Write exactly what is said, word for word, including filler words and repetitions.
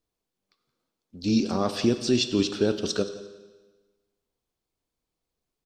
Die A vierzig durchquert das ganze